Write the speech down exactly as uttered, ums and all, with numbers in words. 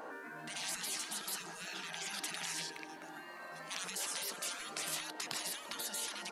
Pénétration de son savoir, la liberté de la vie. Élever ses sentiments peut faire que présent dans social et